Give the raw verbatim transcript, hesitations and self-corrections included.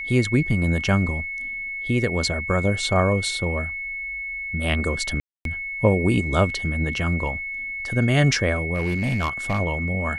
He is weeping in the jungle. He that was our brother sorrows sore. Man goes to man. Oh, we loved him in the jungle, to the man trail where we may not follow more.